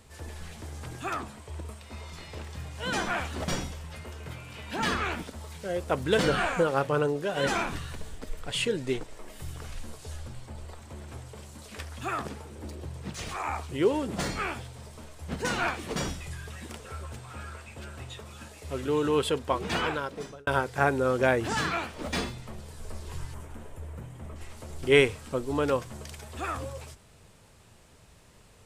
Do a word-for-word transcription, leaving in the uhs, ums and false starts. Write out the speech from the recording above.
Ay, tablad ah. Nakapanangga eh. Ka-shield eh. Yun. Paglulusob pang natin panahatan, no guys. Okay, pag umano.